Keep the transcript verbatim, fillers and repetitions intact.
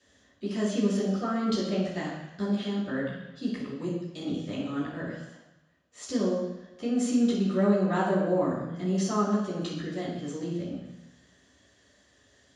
because he was inclined to think that, unhampered, he could whip anything on earth. Still, things seemed to be growing rather warm, and he saw nothing to prevent his leaving.